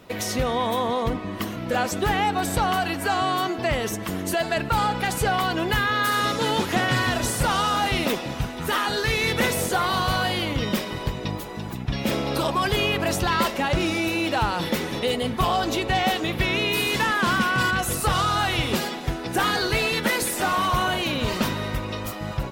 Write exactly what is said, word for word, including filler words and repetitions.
Tras nuevos horizontes, soy por vocación una mujer, soy tan libre, soy como libre es la caída en el bungee de mi vida, soy tan libre, soy